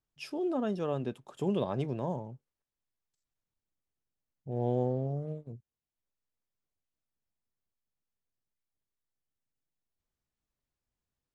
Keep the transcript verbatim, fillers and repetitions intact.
추운 나라인 줄 알았는데 또 그 정도는 아니구나. 어,